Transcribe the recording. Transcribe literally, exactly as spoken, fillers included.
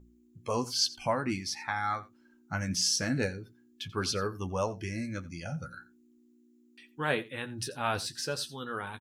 both parties have an incentive to preserve the well-being of the other. Right, and uh, successful interaction